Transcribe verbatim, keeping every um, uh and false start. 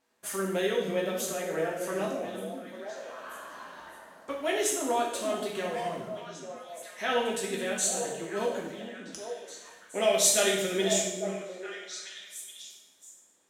for a meal who end up staying around for another meal. But when is the right time to go home? How long until you've outstayed? You're welcome. When I was studying for the ministry,